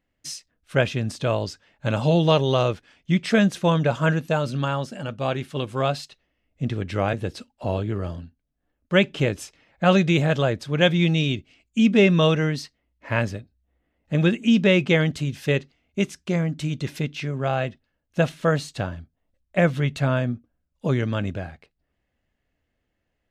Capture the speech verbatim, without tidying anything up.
fresh installs, and a whole lot of love, you transformed one hundred thousand miles and a body full of rust into a drive that's all your own. Brake kits, L E D headlights, whatever you need, eBay Motors has it. And with eBay Guaranteed Fit, it's guaranteed to fit your ride the first time, every time, or your money back.